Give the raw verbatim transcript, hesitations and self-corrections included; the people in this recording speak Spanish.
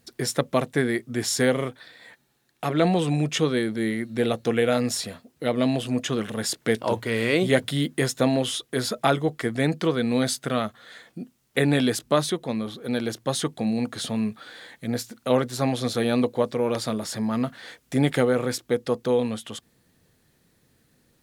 esta parte de, de ser... Hablamos mucho de, de, de la tolerancia, hablamos mucho del respeto. Okay. Y aquí estamos, es algo que dentro de nuestra... En el espacio, cuando en el espacio común que son, en este, ahorita estamos ensayando cuatro horas a la semana, tiene que haber respeto a todos nuestros